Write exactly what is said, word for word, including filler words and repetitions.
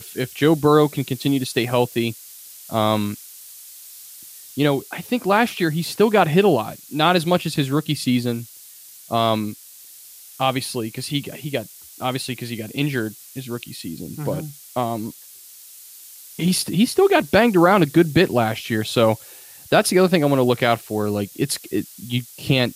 if Joe Burrow can continue to stay healthy, um, you know, I think last year he still got hit a lot, not as much as his rookie season, um, obviously because he got, he got obviously because he got injured his rookie season, mm-hmm. but um, he he still got banged around a good bit last year. So that's the other thing I want to look out for. Like it's it, you can't